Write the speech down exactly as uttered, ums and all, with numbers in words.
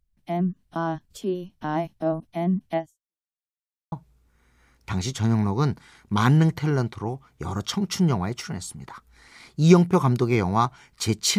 M A T I O N S. 당시 전영록은 만능 탤런트로 여러 청춘 영화에 출연했습니다. 이영표 감독의 영화 제칠